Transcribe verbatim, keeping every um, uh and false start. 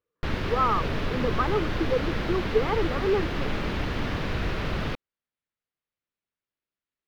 Wow, இந்த மலை உச்சில இருந்து வேற லெவல்ல இருக்கு.